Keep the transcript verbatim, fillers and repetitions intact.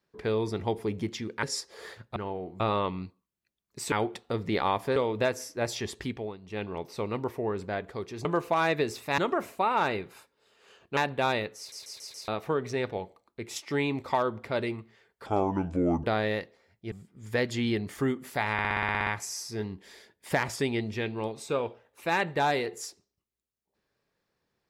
pills and hopefully get you out, you know, um, out of the office. So that's that's just people in general. So number four is bad coaches. Number five is fat. Number five, bad diets. Uh, for example, extreme carb cutting, carnivore diet, you know, veggie and fruit fasts, and fasting in general. So fad diets